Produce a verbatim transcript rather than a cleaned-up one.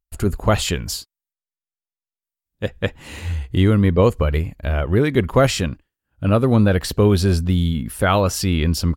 with questions. You and me both, buddy. Uh, really good question. Another one that exposes the fallacy in some